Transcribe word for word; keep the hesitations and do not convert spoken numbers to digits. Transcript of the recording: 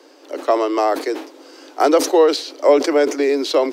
a common market. And of course, ultimately in some